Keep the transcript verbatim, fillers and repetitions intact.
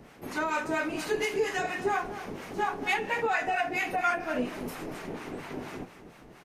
চ চ মিষ্টি দিয়ে যাবে চ চ পেনটা কই তারা পেনটা বার করি